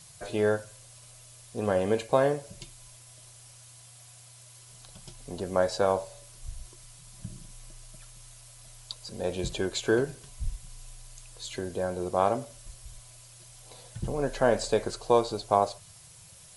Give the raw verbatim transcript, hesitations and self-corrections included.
here in my image plane and give myself some edges to extrude. Extrude down to the bottom. I want to try and stick as close as possible